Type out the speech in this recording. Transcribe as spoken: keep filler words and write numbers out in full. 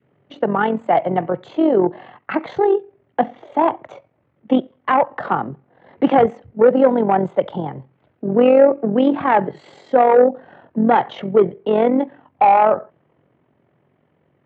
the mindset, and number two, actually affect the outcome, because we're the only ones that can. We're, we have so much within our